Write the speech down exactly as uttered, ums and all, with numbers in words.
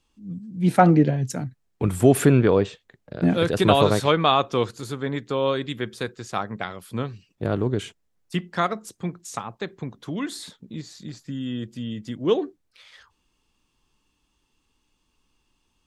wie fangen die da jetzt an? Und wo finden wir euch? Äh, ja. äh, genau, das habe ich mir auch gedacht, also wenn ich da die Webseite sagen darf. Ne? Ja, logisch. tipcards punkt sate punkt tools ist, ist die, die, die U R L.